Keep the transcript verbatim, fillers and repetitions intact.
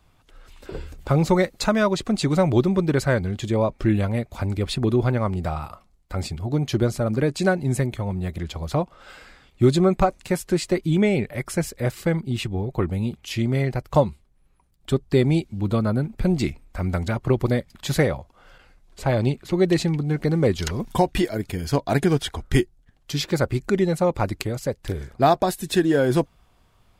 방송에 참여하고 싶은 지구상 모든 분들의 사연을 주제와 분량에 관계없이 모두 환영합니다. 당신 혹은 주변 사람들의 진한 인생 경험 이야기를 적어서 요즘은 팟캐스트 시대 이메일 엑스에스에프엠 이십오 골뱅이 지메일 닷컴 조땜이 묻어나는 편지 담당자 앞으로 보내주세요. 사연이 소개되신 분들께는 매주 커피 아르케에서 아르케 더치 커피, 주식회사 빅그린에서 바디케어 세트, 라파스티체리아에서